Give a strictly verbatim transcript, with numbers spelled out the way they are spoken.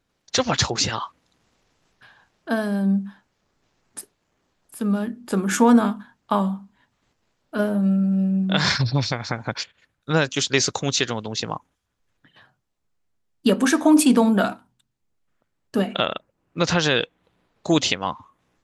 这么抽象？嗯，怎么怎么说呢？哦，嗯，那就是类似空气这种东西吗？也不是空气中的，对，呃，那它是固体吗？